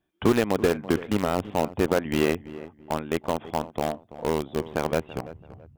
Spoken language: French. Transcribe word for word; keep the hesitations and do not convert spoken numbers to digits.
Tous les modèles de climat sont évalués en les confrontant aux observations.